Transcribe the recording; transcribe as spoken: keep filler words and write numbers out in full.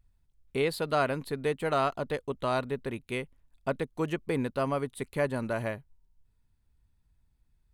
ਇਹ ਸਧਾਰਨ ਸਿੱਧੇ ਚੜ੍ਹਾਅ ਅਤੇ ਉਤਾਰ ਦੇ ਤਰੀਕੇ ਅਤੇ ਕੁੱਝ ਭਿੰਨਤਾਵਾਂ ਵਿੱਚ ਸਿੱਖਿਆ ਜਾਂਦਾ ਹੈ।